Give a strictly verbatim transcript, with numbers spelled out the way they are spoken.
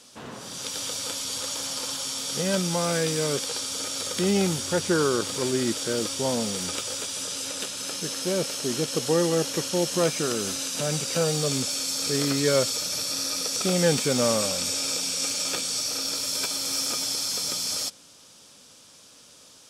And my uh, steam pressure relief has blown. Success, we get the boiler up to full pressure. Time to turn them, the uh, steam engine on.